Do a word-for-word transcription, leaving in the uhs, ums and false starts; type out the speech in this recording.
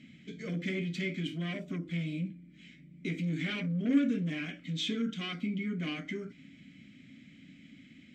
okay to take as well for pain. If you have more than that, consider talking to your doctor.